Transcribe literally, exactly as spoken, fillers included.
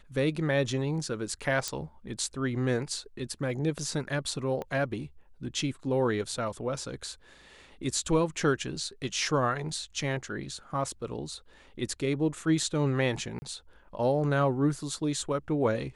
Vague imaginings of its castle, its three mints, its magnificent apsidal abbey, the chief glory of South Wessex, its twelve churches, its shrines, chantries, hospitals, its gabled freestone mansions, all now ruthlessly swept away,